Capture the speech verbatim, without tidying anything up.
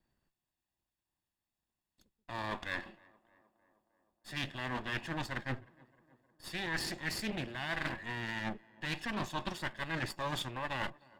Ah, ok. Sí, claro, de hecho los argentinos... Sí, es, es similar. Eh, de hecho, nosotros acá en el estado de Sonora